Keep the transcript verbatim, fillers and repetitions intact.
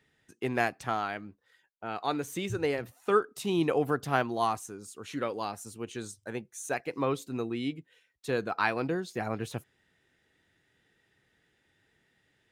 in that time. Uh, on the season, they have thirteen overtime losses or shootout losses, which is, I think, second most in the league to the Islanders. The Islanders have